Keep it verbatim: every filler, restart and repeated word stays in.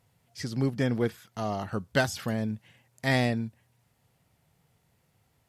She's moved in with uh, her best friend, and